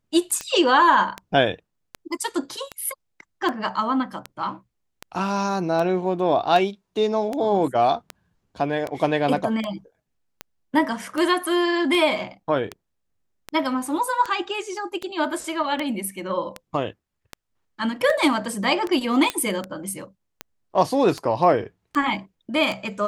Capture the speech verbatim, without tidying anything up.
いちいは、はい。ちょっと金銭感覚が合わなかった。ああ、なるほど。相手のそうそう。方が金、お金がなかった。えっとね、なんか複雑で、はい。なんかまあそもそも背景事情的に私が悪いんですけど、はい。あの、去年私大学よねん生だったんですよ。あ、そうですか。はい。はい。で、えっと、